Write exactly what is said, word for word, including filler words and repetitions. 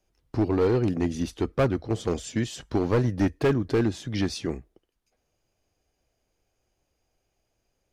Pour l'heure, il n'existe pas de consensus pour valider telle ou telle suggestion.